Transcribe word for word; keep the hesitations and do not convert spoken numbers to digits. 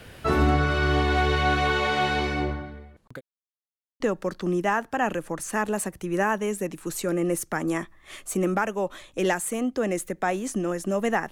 de oportunidad para reforzar las actividades de difusión en España. Sin embargo, el acento en este país no es novedad.